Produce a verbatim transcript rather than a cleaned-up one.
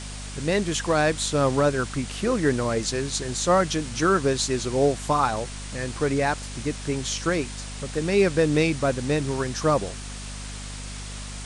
The men described some rather peculiar noises, and Sergeant Jervis is an old file and pretty apt to get things straight, but they may have been made by the men who were in trouble.